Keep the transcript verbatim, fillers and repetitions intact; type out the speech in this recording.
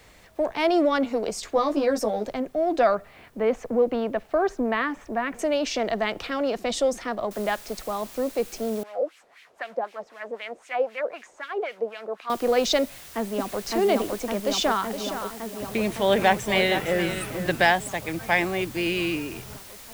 For anyone who is twelve years old and older, this will be the first mass vaccination event county officials have opened up to twelve through fifteen year olds. Some Douglas residents say they're excited the younger population has the opportunity to get the shot. Being fully vaccinated is the best. I can finally be